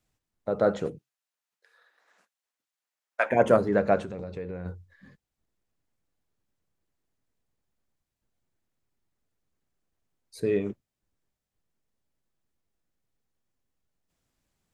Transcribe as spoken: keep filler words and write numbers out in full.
Takacho. Takacho, así, Takacho, Takacho. Ahí está. Sí.